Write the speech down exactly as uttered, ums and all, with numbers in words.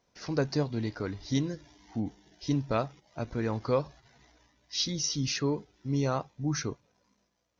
Fondateur de l'école Hin, ou Hinpa, appelée encore Shi-si-shō Mia Bushō.